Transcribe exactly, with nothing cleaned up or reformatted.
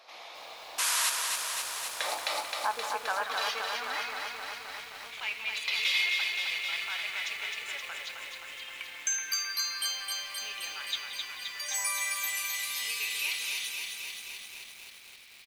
आप इसे कवर कर देते हैं फाइव मिनट्स के लिए आधे कच्चे कच्चे से पक जाए मीडियम आंच ये देखिए